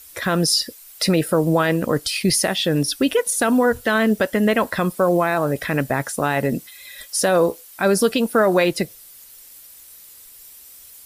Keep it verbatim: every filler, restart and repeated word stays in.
comes to me for one or two sessions, we get some work done, but then they don't come for a while and they kind of backslide. And so I was looking for a way to